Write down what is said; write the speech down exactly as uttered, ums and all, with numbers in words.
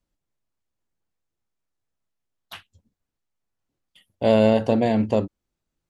آه، تمام. طب